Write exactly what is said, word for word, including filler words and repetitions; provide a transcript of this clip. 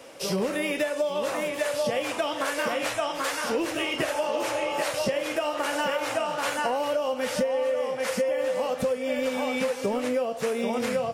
شوری دو شیدا منم شوری دو شیدا منم آرامش دلها تویی دنیا تویی